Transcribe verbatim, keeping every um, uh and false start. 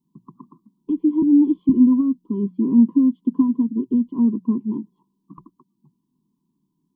If you have an issue in the workplace, you're encouraged to contact the H R department.